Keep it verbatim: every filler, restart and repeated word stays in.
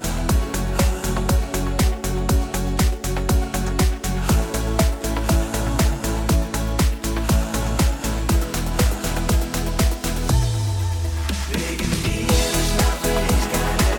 Wegen dir schlafe ich keine